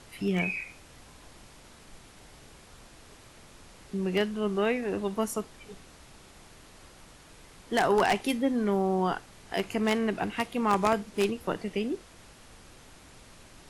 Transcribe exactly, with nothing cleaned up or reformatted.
فيها بجد والله ببسط. لا واكيد انه كمان نبقى نحكي مع بعض تاني في وقت تاني.